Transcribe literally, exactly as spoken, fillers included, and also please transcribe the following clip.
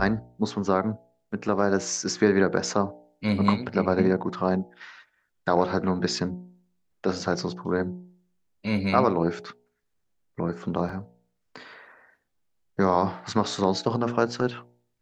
rein, muss man sagen. Mittlerweile ist es wieder besser. Man kommt Mhm, mittlerweile wieder mhm, gut rein. Dauert halt nur ein bisschen. Das ist halt so das Problem. Aber mhm. läuft. Läuft von daher. Ja, was machst du sonst noch in der Freizeit?